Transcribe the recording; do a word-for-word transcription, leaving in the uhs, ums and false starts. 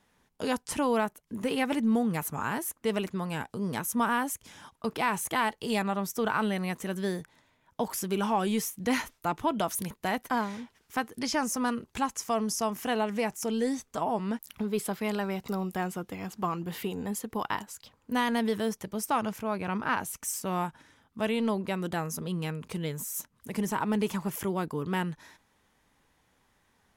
Och jag tror att det är väldigt många som har Ask. Det är väldigt många unga som har Ask. Och Ask är en av de stora anledningarna till att vi också vill ha just detta poddavsnittet. Uh. För att det känns som en plattform som föräldrar vet så lite om. Vissa föräldrar vet nog inte ens att deras barn befinner sig på Ask. Nej, när vi var ute på stan och frågade om Ask så var det ju nog ändå den som ingen kunde ens... Jag kunde säga, men det är kanske frågor, men...